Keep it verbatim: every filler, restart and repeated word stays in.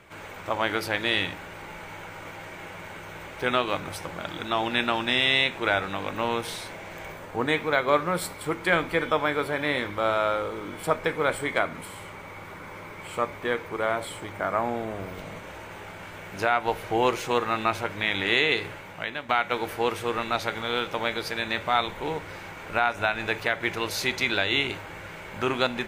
तपाईको चाहिँ नि त्यो नगर्नुहोस्, तपाईहरुले नहुने नहुने कुराहरु नगर्नुहोस्, हुने कुरा गर्नुहोस्। छुट्याउ के रे तपाईको चाहिँ नि सत्य कुरा स्वीकार्नुहोस्, सत्य कुरा स्वीकारौं। जहाँ अब फोहोर सोर्न नसक्नेले हैन, बाटोको फोहोर सोर्न नसक्नेले तपाईको चाहिँ नेपालको राजधानी द क्यापिटल सिटीलाई दुर्गन्धित